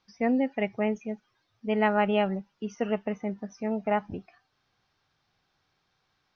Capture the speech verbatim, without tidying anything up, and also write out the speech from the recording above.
distribución de frecuencias de la variable y su representación gráfica.